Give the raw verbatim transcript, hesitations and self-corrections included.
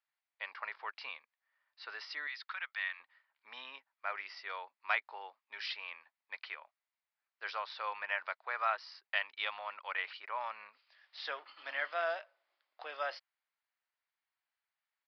in twenty fourteen. So this series could have been me, Mauricio, Michael, Nushin, Nikhil. There's also Minerva Cuevas and Iamon Orejiron. So Minerva Cuevas